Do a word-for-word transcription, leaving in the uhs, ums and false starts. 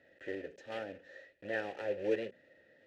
period of time. Now, I wouldn't